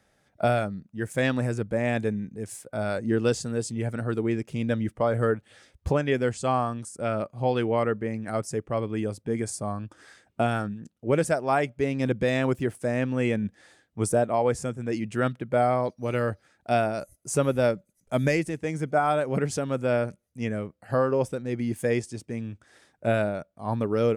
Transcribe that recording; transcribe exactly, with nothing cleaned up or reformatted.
um, your family has a band, and if uh, you're listening to this and you haven't heard the We the Kingdom, you've probably heard plenty of their songs, uh, Holy Water being, I would say, probably y'all's biggest song. Um, what is that like being in a band with your family, and was that always something that you dreamt about? What are uh, some of the amazing things about it? What are some of the, you know, hurdles that maybe you face just being uh, on the road